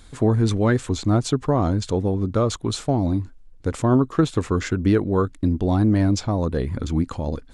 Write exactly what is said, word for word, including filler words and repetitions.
For his wife was not surprised, although the dusk was falling, that Farmer Christopher should be at work in Blind Man's holiday, as we call it.